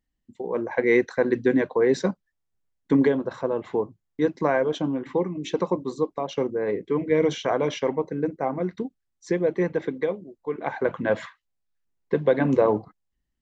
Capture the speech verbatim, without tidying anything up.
فوق ولا حاجة ايه تخلي الدنيا كويسة، تقوم جاي مدخلها الفرن. يطلع يا باشا من الفرن مش هتاخد بالظبط عشر دقايق، تقوم جاي رش عليها الشربات اللي انت عملته، سيبها تهدى في الجو وكل احلى كنافة، تبقى جامدة أوي.